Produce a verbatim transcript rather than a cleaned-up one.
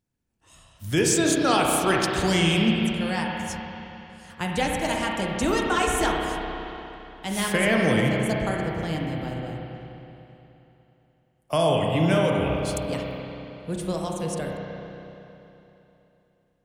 This is not French clean. That's correct. I'm just going to have to do it myself. And that Family. Was, that was a part of the plan, though, by the way. Oh, you know it was. Yeah, which will also start